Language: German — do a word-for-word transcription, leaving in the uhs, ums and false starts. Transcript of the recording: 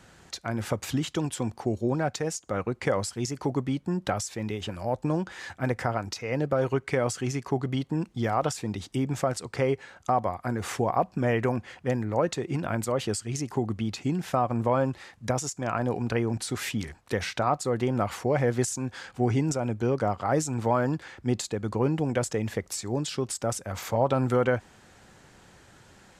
Eine Verpflichtung zum Corona-Test bei Rückkehr aus Risikogebieten, das finde ich in Ordnung. Eine Quarantäne bei Rückkehr aus Risikogebieten, ja, das finde ich ebenfalls okay. Aber eine Vorabmeldung, wenn Leute in ein solches Risikogebiet hinfahren wollen, das ist mir eine Umdrehung zu viel. Der Staat soll demnach vorher wissen, wohin seine Bürger reisen wollen, mit der Begründung, dass der Infektionsschutz das erfordern würde.